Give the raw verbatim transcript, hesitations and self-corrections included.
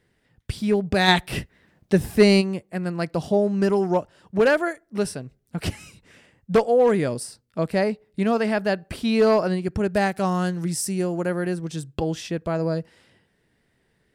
peel back the thing, and then like the whole middle row, whatever. Listen, okay, the Oreos, okay, you know they have that peel, and then you can put it back on, reseal, whatever it is, which is bullshit, by the way.